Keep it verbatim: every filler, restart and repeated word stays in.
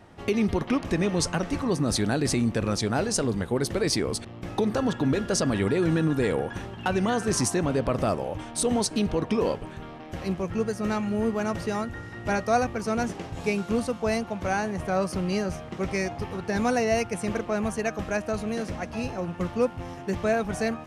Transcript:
En Importclub tenemos artículos nacionales e internacionales a los mejores precios. Contamos con ventas a mayoreo y menudeo, además de sistema de apartado. Somos Importclub. Importclub es una muy buena opción para todas las personas que incluso pueden comprar en Estados Unidos, porque tenemos la idea de que siempre podemos ir a comprar a Estados Unidos. Aquí a Importclub les puede ofrecer